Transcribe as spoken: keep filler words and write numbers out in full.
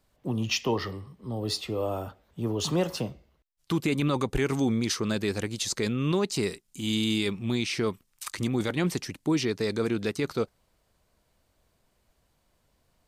уничтожен новостью о его смерти. Тут я немного прерву Мишу на этой трагической ноте, и мы еще к нему вернемся чуть позже. Это я говорю для тех, кто